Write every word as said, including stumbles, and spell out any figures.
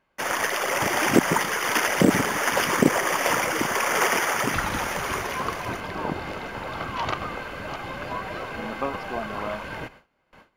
boat's going away.